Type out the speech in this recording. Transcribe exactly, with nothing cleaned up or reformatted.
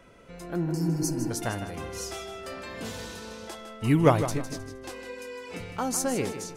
and misunderstandings. You write it, I'll say it.